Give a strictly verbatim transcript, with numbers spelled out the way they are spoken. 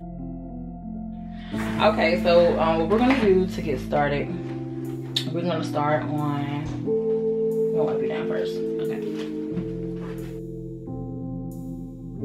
Okay, so um, what we're gonna do to get started, we're gonna start on, we'll wipe you down first. Okay.